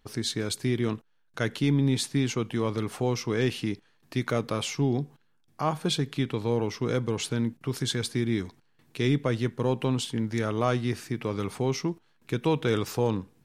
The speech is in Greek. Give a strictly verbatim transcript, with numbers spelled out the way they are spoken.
θυσιαστήριον, κακή μνηστής ότι ο αδελφός σου έχει τι κατά σου, άφεσε εκεί το δώρο σου έμπροσθεν του θυσιαστηρίου και είπαγε πρώτον στην διαλάγηθη το αδελφό σου και τότε ελθόν